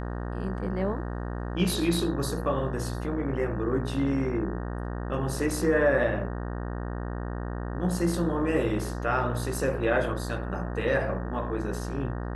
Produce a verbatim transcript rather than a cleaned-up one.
entendeu? Isso, isso você falando desse filme me lembrou de, eu não sei se é, não sei se o nome é esse, tá? Não sei se é Viagem ao Centro da Terra, alguma coisa assim.